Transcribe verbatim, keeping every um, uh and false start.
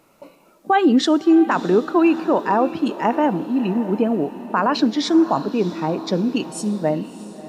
欢迎收听 W Q E Q L P F M 一零五点五 法拉盛之声广播电台整点新闻。